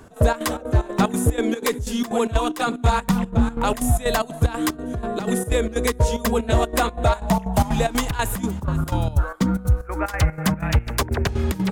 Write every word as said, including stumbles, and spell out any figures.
I will say make you when I come back. I will say la uta. I will say make you when I come back. Let me ask you.